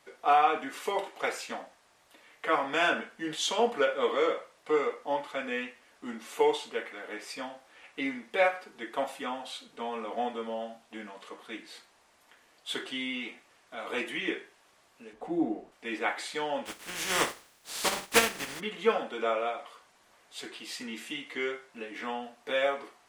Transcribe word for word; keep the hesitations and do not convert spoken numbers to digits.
à de fortes pressions, car même une simple erreur peut entraîner une fausse déclaration et une perte de confiance dans le rendement d'une entreprise, ce qui réduit le coût des actions de plusieurs centaines de millions de dollars, ce qui signifie que les gens perdent